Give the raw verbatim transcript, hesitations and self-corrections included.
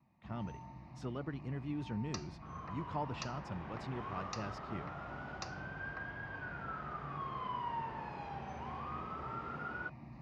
comedy, celebrity interviews, or news, you call the shots on what's in your podcast queue.